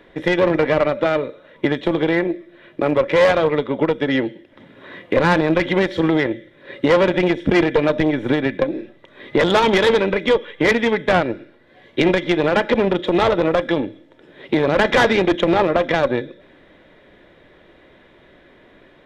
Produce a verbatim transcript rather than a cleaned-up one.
செய்தோம் என்ற காரணத்தால் இதை சொல்கிறேன். நண்பர் கே ஆர் அவர்களுக்கு கூட தெரியும். நான் என்றைக்குமே சொல்லுவேன், everything is pre return, nothing is rewritten. எல்லாம் இறைவன் என்றைக்கும் எழுதிவிட்டான். இன்றைக்கு இது நடக்கும் என்று சொன்னால் அது நடக்கும், இது நடக்காது என்று சொன்னால் நடக்காது.